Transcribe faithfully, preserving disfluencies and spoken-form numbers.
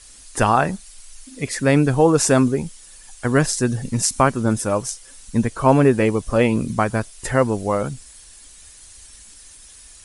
"Die?" exclaimed the whole assembly, arrested in spite of themselves in the comedy they were playing by that terrible word.